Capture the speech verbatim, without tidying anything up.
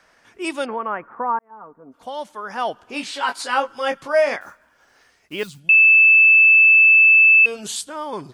Even when I cry out and call for help, he shuts out my prayer. He is stones.